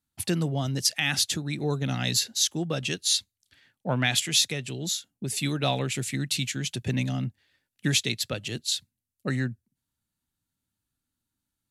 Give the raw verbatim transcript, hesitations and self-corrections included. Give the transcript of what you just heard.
often the one that's asked to reorganize school budgets or master schedules with fewer dollars or fewer teachers, depending on your state's budgets or your